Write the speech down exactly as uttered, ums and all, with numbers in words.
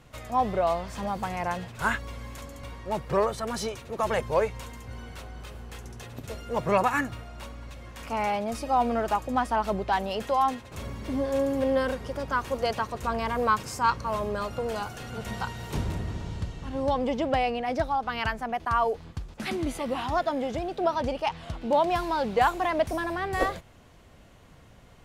Ngobrol sama pangeran. Hah? Ngobrol sama si muka playboy? Ngobrol apaan? Kayaknya sih kalau menurut aku masalah kebutuhannya itu, Om. Hmm, bener, kita takut deh, takut pangeran maksa kalau Mel tuh nggak buta. Aduh, Om Jojo bayangin aja kalau pangeran sampai tahu. Kan bisa gawat, Om Jojo, ini tuh bakal jadi kayak bom yang meledak merembet kemana-mana.